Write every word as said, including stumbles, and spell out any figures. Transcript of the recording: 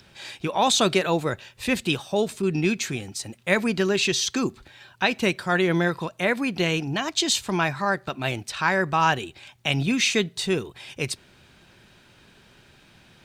You also get over fifty whole food nutrients in every delicious scoop. I take Cardio Miracle every day, not just for my heart, but my entire body. And you should too. It's